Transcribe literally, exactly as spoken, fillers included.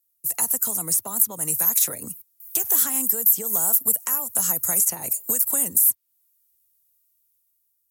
Ethical and responsible manufacturing. Get the high-end goods you'll love without the high price tag with Quince.